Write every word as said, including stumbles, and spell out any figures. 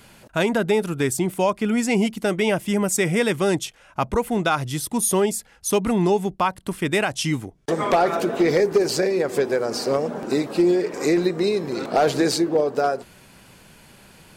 Ainda dentro desse enfoque, Luiz Henrique também afirma ser relevante aprofundar discussões sobre um novo pacto federativo. Um pacto que redesenhe a federação e que elimine as desigualdades.